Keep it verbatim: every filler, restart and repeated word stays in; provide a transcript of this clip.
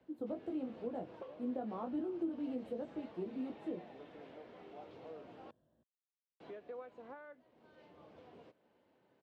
சுபத்திரையும் கூட இந்த மாபெரும் துறவியின் சிறப்பை கேள்வியுற்று